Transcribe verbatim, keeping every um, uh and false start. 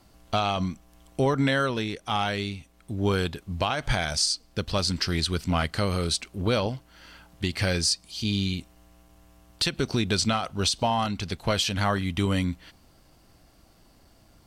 Um, ordinarily, I would bypass the pleasantries with my co-host, Will, because he typically does not respond to the question, how are you doing,